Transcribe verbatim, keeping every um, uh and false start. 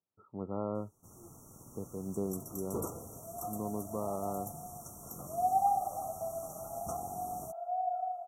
como esa dependencia no nos va